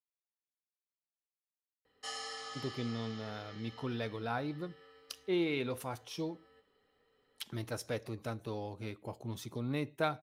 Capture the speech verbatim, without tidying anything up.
Che non mi collego live e lo faccio mentre aspetto intanto che qualcuno si connetta.